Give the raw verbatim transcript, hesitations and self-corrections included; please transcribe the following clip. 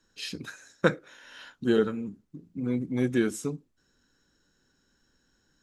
Şimdi diyorum, ne, ne diyorsun?